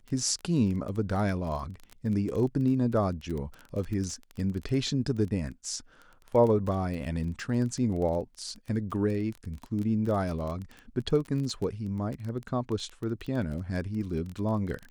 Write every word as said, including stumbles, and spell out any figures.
his scheme of a dialogue in the opening adagio of his Invitation to the Dance, followed by an entrancing waltz and a grave concluding dialogue, betokens what he might have accomplished for the piano had he lived longer.